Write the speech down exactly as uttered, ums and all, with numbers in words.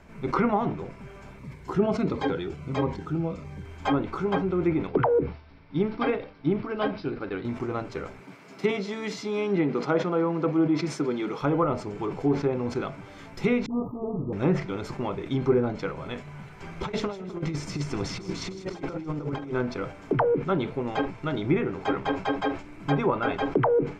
え、車あんの？車選択ってあるよ。え、待って、車、何？車選択できるのこれ。インプレ、インプレなんちゃらって書いてある。インプレなんちゃら。低重心エンジンと最初の フォーダブリューディー システムによるハイバランスを誇る高性能セダン。低重心エンジンじゃないですけどね、そこまで。インプレなんちゃらはね。最初の フォーダブリューディー システム、シミュレーター フォーダブリューディー なんちゃら。何この、何見れるのこれも。ではないの。